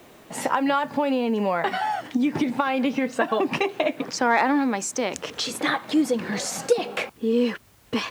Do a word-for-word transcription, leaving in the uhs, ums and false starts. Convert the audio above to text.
I'm not pointing anymore. You can find it yourself. Okay. Sorry, I don't have my stick. She's not using her stick. You